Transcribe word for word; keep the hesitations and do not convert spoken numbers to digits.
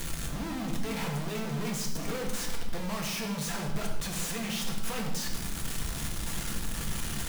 They have laid waste the earth. The Martians have got to finish the fight.